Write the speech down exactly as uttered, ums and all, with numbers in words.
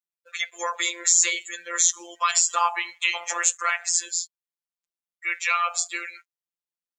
People are being safe in their school by stopping dangerous practices. Good job, student.